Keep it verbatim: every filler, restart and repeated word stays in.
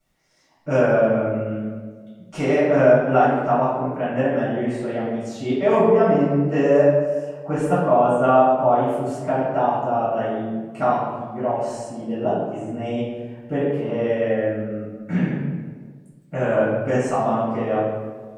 ehm, che eh, la aiutava a comprendere meglio i suoi amici e ovviamente questa cosa poi fu scartata dai capi grossi della Disney perché eh, pensavano che